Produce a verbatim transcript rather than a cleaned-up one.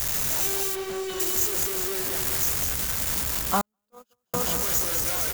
А